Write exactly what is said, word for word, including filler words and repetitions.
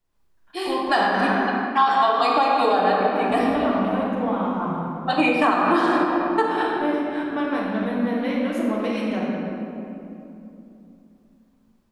แบบที่เราเราไม่ค่อยกลัวนะจริงๆนะฝรั่งไม่ค่อยกลัวค่ะบางทีขไม่มันเหมือนมันมันมันไม่รู้สึกมันไม่อินกับ